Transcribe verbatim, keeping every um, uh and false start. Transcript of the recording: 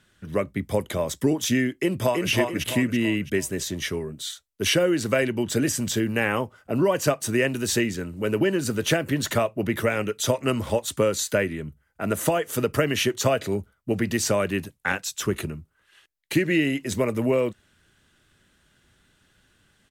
Rugby podcast brought to you in partnership, in partnership with Q B E Business Insurance. The show is available to listen to now and right up to the end of the season, when the winners of the Champions Cup will be crowned at Tottenham Hotspur Stadium and the fight for the Premiership title will be decided at Twickenham. Q B E is one of the world's